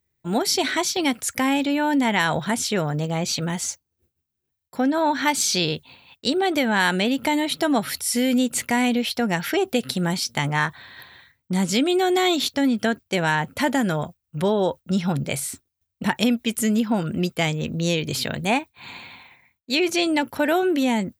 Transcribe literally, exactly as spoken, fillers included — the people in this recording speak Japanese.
もし箸が使えるようならお箸をお願いします。このお箸、今ではアメリカの人も普通に使える人が増えてきましたが、馴染みのない人にとってはただの棒にほんです。まあ、鉛筆にほんみたいに見えるでしょうね。友人のコロンビア